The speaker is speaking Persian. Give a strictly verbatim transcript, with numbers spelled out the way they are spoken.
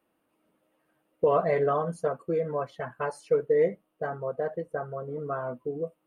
با اعلام سکوی مشخص شده در مدت زمانی مربوط